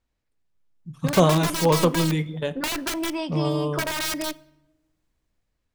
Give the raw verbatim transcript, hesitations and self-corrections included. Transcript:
हाँ, नोटबंदी बहुत देखी, सबने देखी है। नोटबंदी देख ली, हाँ। कोरोना देख